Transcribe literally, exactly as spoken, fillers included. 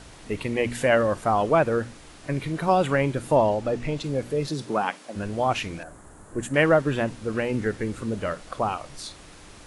They can make fair or foul weather, and can cause rain to fall by painting their faces black and then washing them, which may represent the rain dripping from the dark clouds.